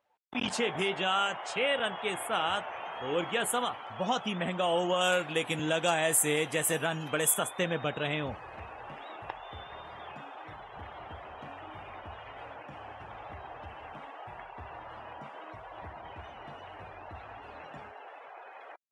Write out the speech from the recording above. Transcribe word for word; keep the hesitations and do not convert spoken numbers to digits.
पीछे भेजा, छह रन के साथ और गया समा। बहुत ही महंगा ओवर, लेकिन लगा ऐसे जैसे रन बड़े सस्ते में बट रहे हों।